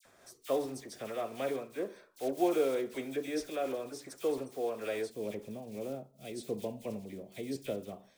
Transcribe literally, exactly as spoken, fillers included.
Thousand six hundred அந்த மாதிரி வந்து ஒவ்வொரு இப்போ இந்த டிஎஸ்எல்ஆரில் வந்து six thousand four hundred ISO வரைக்கும் தான் உங்களால் ஐஎஸ்ஓ பம்ப் பண்ண முடியும். ஹையஸ்ட் அதுதான்.